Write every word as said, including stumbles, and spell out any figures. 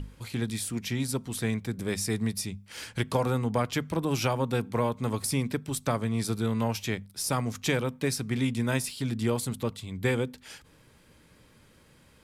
хиляди случаи за последните две седмици. Рекорден обаче продължава да е броят на ваксините, поставени за денонощие. Само вчера те са били единайсет хиляди осемстотин и девет,